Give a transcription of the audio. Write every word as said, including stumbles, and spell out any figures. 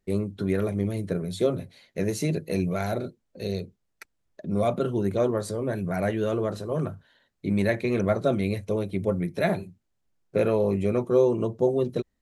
tuviera las mismas intervenciones. Es decir, el V A R eh, no ha perjudicado al Barcelona, el V A R ha ayudado al Barcelona. Y mira que en el V A R también está un equipo arbitral. Pero yo no creo, no pongo en tela